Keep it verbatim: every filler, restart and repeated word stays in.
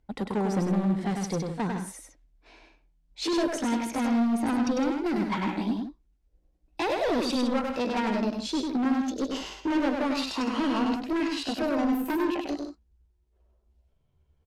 to cause a non-festive fuss. She looks like Stanley's Auntie Edna, apparently. Oh, she walked around in a cheap nightie, never brushed her hair and flashed a fallen sundry.